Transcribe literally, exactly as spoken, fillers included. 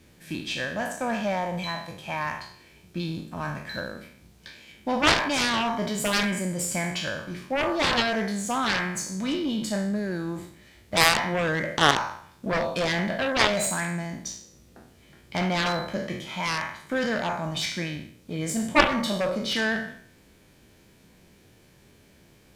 feature. Let's go ahead and have the cat be on the curve. Well, right now the design is in the center. Before we have our other designs, we need to move that word up. We'll end array assignment, and now we'll put the cat further up on the screen. It is important to look at your